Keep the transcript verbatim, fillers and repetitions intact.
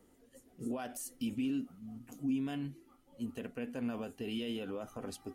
Watts y Bill Wyman interpretan la batería y el bajo respectivamente.